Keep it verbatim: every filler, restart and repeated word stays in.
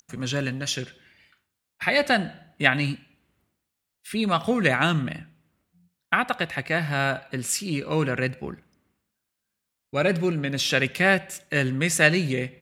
في مجال النشر. حقيقة يعني في مقولة عامة أعتقد حكاها السي إي أو للريد بول، وريد بول من الشركات المثالية